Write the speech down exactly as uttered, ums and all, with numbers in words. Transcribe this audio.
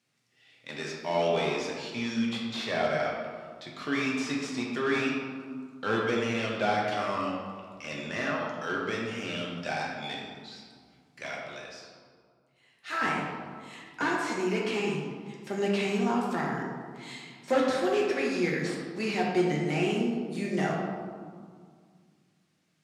And as always, a huge shout out to Creed sixty-three, urban ham dot com, and now urban ham dot news. God bless. Hi, I'm Tanita Kane from the Kane Law Firm. For twenty-three years, we have been the name you know.